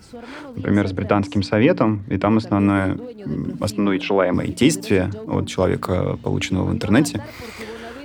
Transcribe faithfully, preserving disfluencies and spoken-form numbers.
например, с Британским советом, и там основное, основное желаемое действие от человека, полученного в интернете,